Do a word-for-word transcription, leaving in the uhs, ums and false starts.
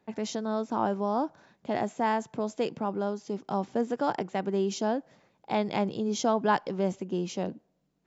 Practitioners, however, can assess prostate problems with a physical examination and an initial blood investigation